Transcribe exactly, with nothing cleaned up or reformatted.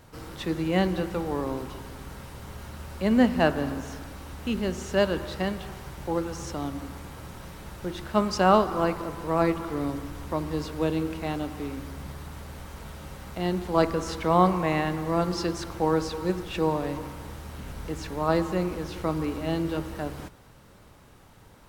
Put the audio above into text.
to the end of the world. In the heavens, he has set a tent for the sun, which comes out like a bridegroom from his wedding canopy. And like a strong man runs its course with joy, its rising is from the end of heaven.